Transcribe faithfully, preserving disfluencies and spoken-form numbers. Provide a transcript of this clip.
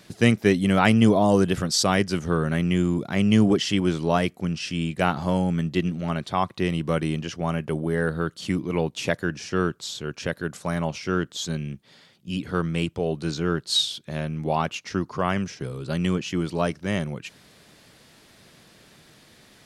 think that, you know, I knew all the different sides of her, and I knew I knew what she was like when she got home and didn't want to talk to anybody and just wanted to wear her cute little checkered shirts or checkered flannel shirts and eat her maple desserts and watch true crime shows. I knew what she was like then, which